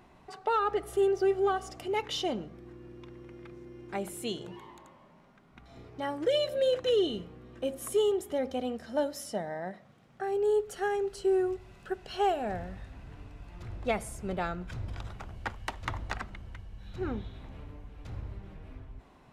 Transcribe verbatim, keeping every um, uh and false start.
Bob, it seems we've lost connection. I see. Now leave me be. It seems they're getting closer. I need time to prepare. Yes, madame. Hmm.